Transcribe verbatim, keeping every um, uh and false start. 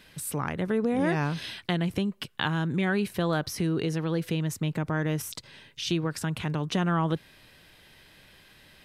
slide everywhere. Yeah. And I think um, Mary Phillips, who is a really famous makeup artist, she works on Kendall Jenner all the